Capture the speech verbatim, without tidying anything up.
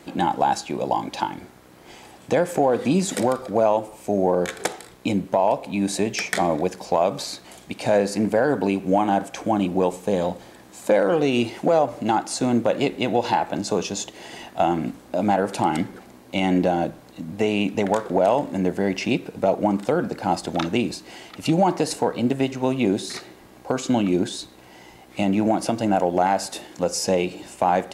not last you a long time. Therefore, these work well for in bulk usage uh, with clubs, because invariably one out of twenty will fail fairly, well, not soon, but it, it will happen, so it's just um, a matter of time. And uh, they, they work well, and they're very cheap, about one-third the cost of one of these. If you want this for individual use, personal use, and you want something that'll last, let's say, five